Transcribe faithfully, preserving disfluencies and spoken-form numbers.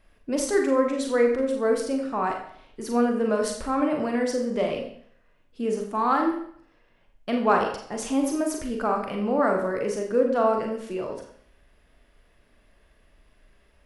Mister George's Raper's Roasting Hot is one of the most prominent winners of the day. He is a fawn and white, as handsome as a peacock, and moreover is a good dog in the field.